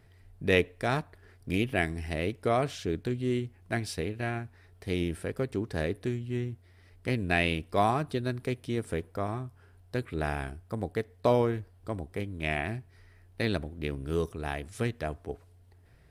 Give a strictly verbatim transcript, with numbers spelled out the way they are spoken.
Descartes nghĩ rằng hễ có sự tư duy đang xảy ra thì phải có chủ thể tư duy. Cái này có cho nên cái kia phải có, tức là có một cái tôi, có một cái ngã. Đây là một điều ngược lại với đạo Phật.